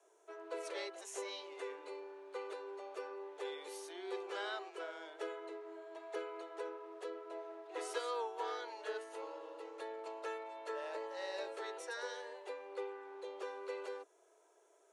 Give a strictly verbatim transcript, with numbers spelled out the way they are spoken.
It's great to see you. You soothe my mind. You're so wonderful that every time